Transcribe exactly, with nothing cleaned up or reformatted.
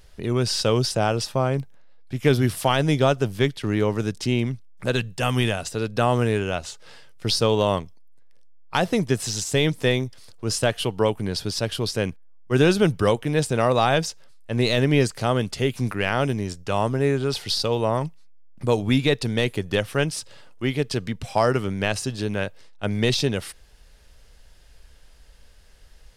It was so satisfying because we finally got the victory over the team that had dummied us, that had dominated us for so long. I think this is the same thing with sexual brokenness, with sexual sin, where there's been brokenness in our lives and the enemy has come and taken ground and he's dominated us for so long, but we get to make a difference. We get to be part of a message and a, a mission of